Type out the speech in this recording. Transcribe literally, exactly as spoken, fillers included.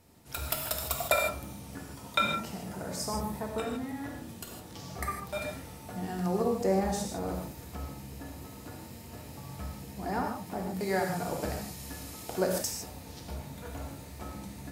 Okay, put our salt and pepper in there. And a little dash of, well, if I can figure out how to open it, lift.